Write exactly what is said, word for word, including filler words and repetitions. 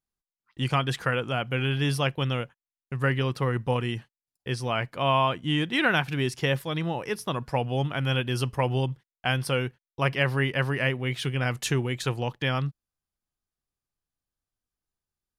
you can't discredit that. But it is like when the, the regulatory body is like, oh, you you don't have to be as careful anymore. It's not a problem, and then it is a problem. And so, like every every eight weeks, we're gonna have two weeks of lockdown.